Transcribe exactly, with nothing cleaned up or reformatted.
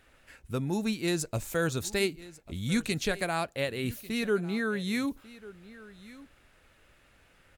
The movie is Affairs of State. You can check it out at a theater near you.